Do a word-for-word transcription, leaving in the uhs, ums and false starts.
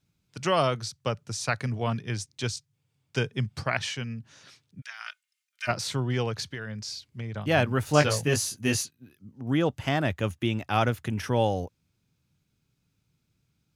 the drugs, but the second one is just the impression that that surreal experience made on yeah him. It reflects so, this this real panic of being out of control.